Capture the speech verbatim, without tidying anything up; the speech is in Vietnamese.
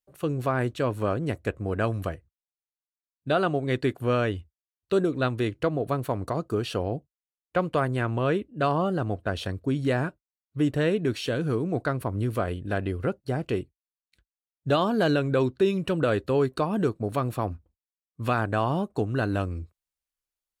phân vai cho vở nhạc kịch mùa đông vậy. Đó là một ngày tuyệt vời. Tôi được làm việc trong một văn phòng có cửa sổ. Trong tòa nhà mới, đó là một tài sản quý giá. Vì thế, được sở hữu một căn phòng như vậy là điều rất giá trị. Đó là lần đầu tiên trong đời tôi có được một văn phòng. Và đó cũng là lần